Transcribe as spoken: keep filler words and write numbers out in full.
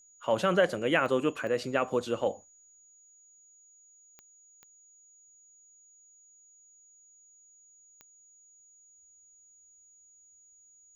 好像在整个亚洲就排在新加坡之后。